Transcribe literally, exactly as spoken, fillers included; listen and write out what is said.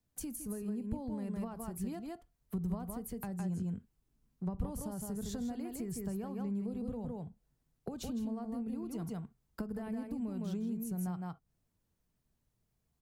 свои неполные двадцать лет в двадцать один. Вопрос о совершеннолетии стоял для него ребром. Очень молодым людям, когда они думают жениться на